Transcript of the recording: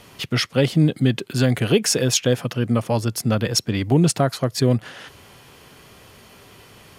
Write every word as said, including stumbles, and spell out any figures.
Ich bespreche mit Sönke Rix, er ist stellvertretender Vorsitzender der S P D-Bundestagsfraktion.